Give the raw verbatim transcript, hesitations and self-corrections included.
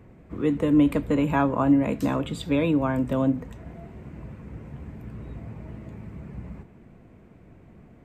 with the makeup that I have on right now, which is very warm toned.